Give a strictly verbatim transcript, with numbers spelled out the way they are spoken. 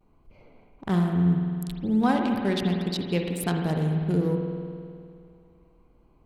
Um, what encouragement could you give to somebody who